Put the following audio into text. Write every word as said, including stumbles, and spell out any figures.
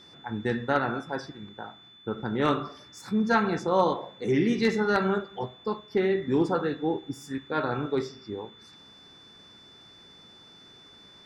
안 된다라는 사실입니다. 그렇다면 삼 장에서 엘리 제사장은 어떻게 묘사되고 있을까라는 것이지요.